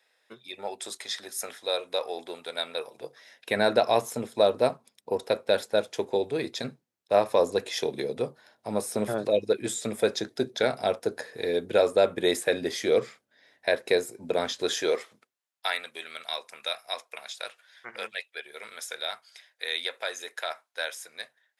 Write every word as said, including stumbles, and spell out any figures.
yirmi otuz kişilik sınıflarda olduğum dönemler oldu. Genelde alt sınıflarda ortak dersler çok olduğu için daha fazla kişi oluyordu. Ama Evet. sınıflarda üst sınıfa çıktıkça artık e, biraz daha bireyselleşiyor. Herkes branşlaşıyor. Aynı bölümün altında alt branşlar. Hı hı. Örnek veriyorum mesela e, yapay zeka dersini